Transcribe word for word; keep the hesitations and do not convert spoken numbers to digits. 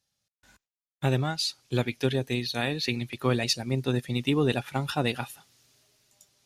Además, la victoria de Israel significó el aislamiento definitivo de la Franja de Gaza.